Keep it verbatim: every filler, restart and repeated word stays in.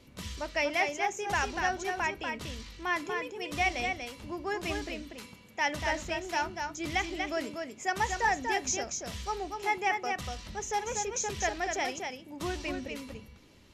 व कैलासवासी बाबूरावजी पाटील माध्यमिक विद्यालय गुगुळ पिंपरी तालुका सेनगाव जिल्हा हिंगोली समस्त अध्यक्ष व मुख्याध्यापक व सर्व शिक्षक कर्मचारी गुगुळ पिंपरी।